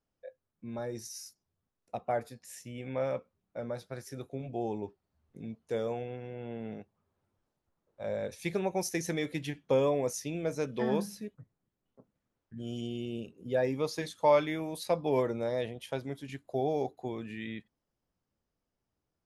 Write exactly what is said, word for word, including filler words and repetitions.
mas a parte de cima é mais parecido com um bolo. Então, é, fica numa consistência meio que de pão, assim, mas é doce. Ah. E, e aí você escolhe o sabor, né? A gente faz muito de coco, de